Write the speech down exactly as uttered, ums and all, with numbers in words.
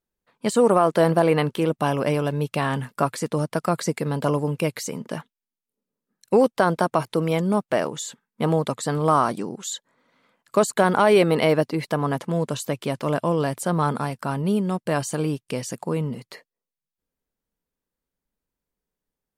Ja suurvaltojen välinen kilpailu ei ole mikään kaksituhattakaksikymmentäluvun keksintö. Uutta on tapahtumien nopeus ja muutoksen laajuus. Koskaan aiemmin eivät yhtä monet muutostekijät ole olleet samaan aikaan niin nopeassa liikkeessä kuin nyt.